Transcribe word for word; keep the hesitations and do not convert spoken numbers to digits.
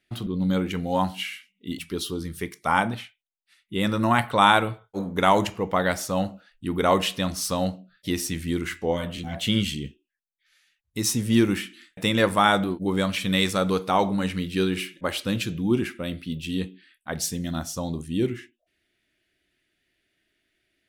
do número de mortes e de pessoas infectadas, e ainda não é claro o grau de propagação e o grau de extensão que esse vírus pode atingir. Esse vírus tem levado o governo chinês a adotar algumas medidas bastante duras para impedir a disseminação do vírus.